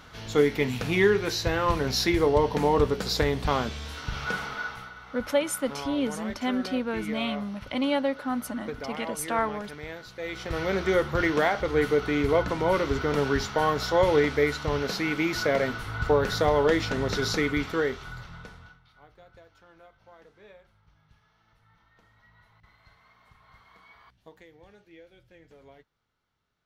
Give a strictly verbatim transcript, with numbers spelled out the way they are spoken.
so you can hear the sound and see the locomotive at the same time. Replace the T's in Tim Tebow's name with any other consonant to get a Star Wars. Command station. I'm going to do it pretty rapidly, but the locomotive is going to respond slowly based on the C V setting for acceleration, which is C V three. I've got that turned up quite a bit. Okay, one of the other things I like